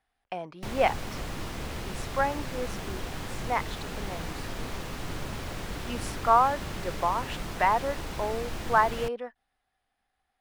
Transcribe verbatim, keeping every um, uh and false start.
And yet, he sprang to his feet and snatched at the manuscript. You scarred, debauched, battered old gladiator!